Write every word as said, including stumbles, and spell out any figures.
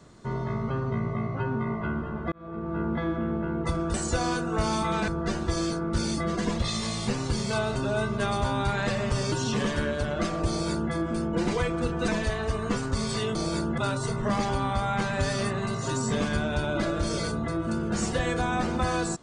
Surprise, she said, stay by my